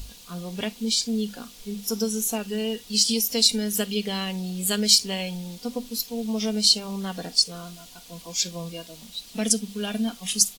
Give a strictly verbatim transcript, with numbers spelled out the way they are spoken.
albo brak myślnika. Więc co do zasady, jeśli jesteśmy zabiegani, zamyśleni, to po prostu możemy się nabrać na, na taką fałszywą wiadomość. Bardzo popularne oszustwo